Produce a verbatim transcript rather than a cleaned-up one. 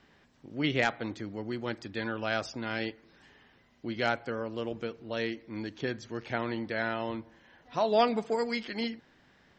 We happened to, where we went to dinner last night, we got there a little bit late and the kids were counting down. How long before we can eat?